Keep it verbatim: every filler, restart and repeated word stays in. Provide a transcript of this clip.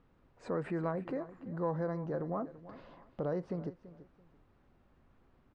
So if you like it, go ahead and get one. But I think it